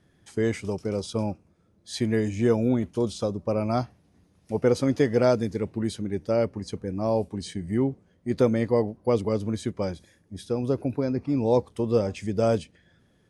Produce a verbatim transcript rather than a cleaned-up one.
Fecho da Operação Sinergia um em todo o estado do Paraná. Uma operação integrada entre a Polícia Militar, a Polícia Penal, a Polícia Civil e também com, a, com as guardas municipais. Estamos acompanhando aqui em loco toda a atividade